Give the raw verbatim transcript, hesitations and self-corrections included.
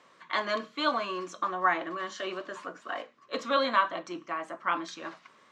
And then feelings on the right. I'm going to show you what this looks like. It's really not that deep, guys, I promise you.